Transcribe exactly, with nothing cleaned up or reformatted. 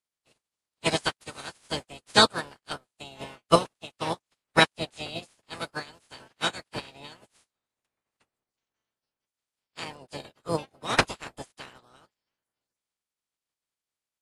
It is up to us, the children of the boat people, refugees, immigrants, and other Canadians, and uh, who want to have this dialogue,